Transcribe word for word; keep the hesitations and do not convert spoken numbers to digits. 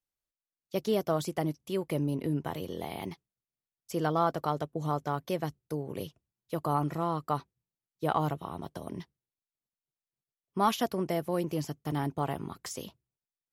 ja kietoo sitä nyt tiukemmin ympärilleen, sillä laatokalta puhaltaa kevättuuli, joka on raaka ja arvaamaton. Masha tuntee vointinsa tänään paremmaksi.